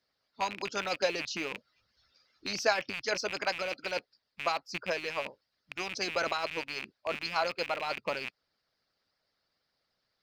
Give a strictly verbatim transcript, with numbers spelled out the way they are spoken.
हम कुछ न कहले छियो। ईसा टीचर सब एकरा गलत गलत बात सिखैले हो, जोन से ही बर्बाद हो गेल और बिहारों के बर्बाद करे।